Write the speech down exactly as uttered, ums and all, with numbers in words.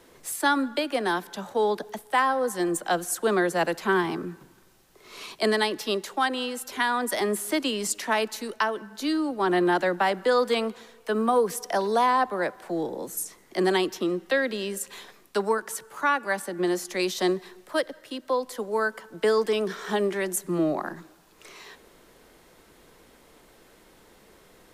some big enough to hold thousands of swimmers at a time. In the nineteen twenties, towns and cities tried to outdo one another by building the most elaborate pools. In the nineteen thirties, the Works Progress Administration put people to work building hundreds more.